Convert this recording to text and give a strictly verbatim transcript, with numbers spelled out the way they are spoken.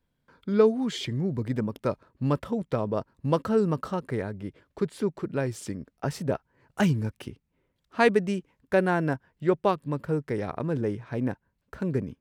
ꯂꯧꯎ-ꯁꯤꯡꯎꯕꯒꯤꯗꯃꯛꯇ ꯃꯊꯧ ꯇꯥꯕ ꯃꯈꯜ-ꯃꯈꯥ ꯀꯌꯥꯒꯤ ꯈꯨꯠꯁꯨ-ꯈꯨꯠꯂꯥꯏꯁꯤꯡ ꯑꯁꯤꯗ ꯑꯩ ꯉꯛꯈꯤ ꯫ ꯍꯥꯏꯕꯗꯤ, ꯀꯅꯥꯅ ꯌꯣꯄꯥꯛ ꯃꯈꯜ ꯀꯌꯥ ꯑꯃ ꯂꯩ ꯍꯥꯏꯅ ꯈꯪꯒꯅꯤ?